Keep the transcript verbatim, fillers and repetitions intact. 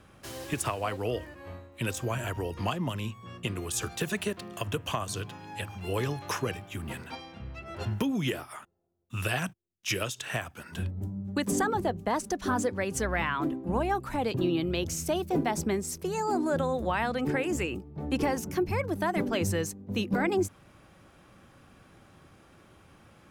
It's how I roll, and it's why I rolled my money into a certificate of deposit at Royal Credit Union. Booyah! That just happened. With some of the best deposit rates around, Royal Credit Union makes safe investments feel a little wild and crazy. Because compared with other places, the earnings